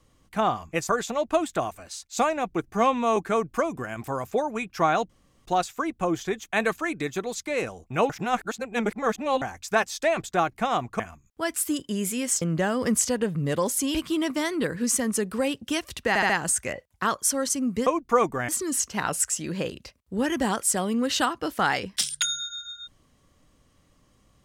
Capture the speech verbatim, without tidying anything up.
com. It's personal post office. Sign up with promo code PROGRAM for a four-week trial, plus free postage and a free digital scale. No tracks. That's stamps dot com. What's the easiest window instead of middle seat? Picking a vendor who sends a great gift basket. Outsourcing code program. Business tasks you hate. What about selling with Shopify?